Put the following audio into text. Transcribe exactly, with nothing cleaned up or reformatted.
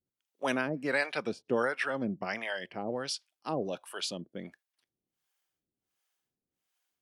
When I get into the storage room in Binary Towers, I'll look for something.